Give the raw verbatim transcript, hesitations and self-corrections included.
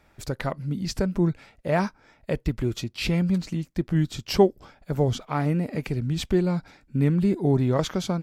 efter kampen i Istanbul, er, at det blev til Champions League debut til to af vores egne akademispillere, nemlig Odi Oskarsson